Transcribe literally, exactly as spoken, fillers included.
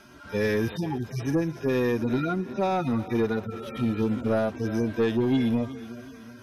Eh, siamo il presidente dell'A N C A, nonché della Presidente Iovine,